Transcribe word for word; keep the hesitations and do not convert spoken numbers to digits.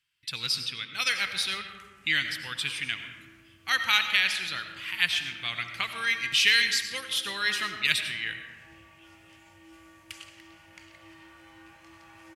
to listen to another episode here on the Sports History Network. Our podcasters are passionate about uncovering and sharing sports stories from yesteryear.